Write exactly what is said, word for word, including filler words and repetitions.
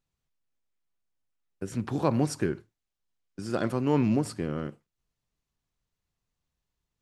Das ist ein purer Muskel. Es ist einfach nur ein Muskel.